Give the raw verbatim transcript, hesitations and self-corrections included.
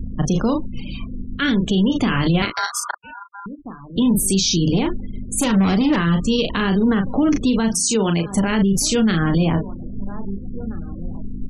Anche in Italia, in Sicilia, siamo arrivati ad una coltivazione tradizionale